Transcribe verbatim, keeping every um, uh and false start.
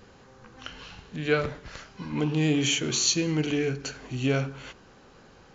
я мне еще семь лет я